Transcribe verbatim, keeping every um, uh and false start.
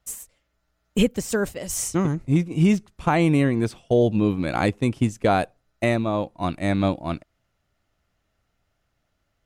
hit the surface. All right. He, he's pioneering this whole movement. I think he's got ammo on ammo on